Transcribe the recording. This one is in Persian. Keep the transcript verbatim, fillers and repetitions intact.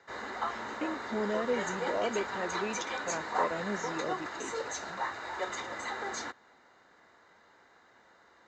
این هنر زیبا به تدریج طرفداران زیادی پیدا کرد.